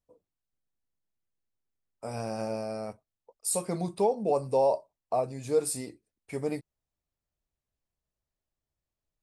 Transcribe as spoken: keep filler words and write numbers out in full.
Eh, so che Mutombo andò a New Jersey più o meno in...